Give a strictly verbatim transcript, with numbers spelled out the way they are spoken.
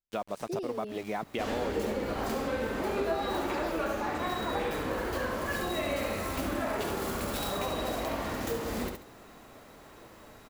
già abbastanza sì. probabile che abbia voglia.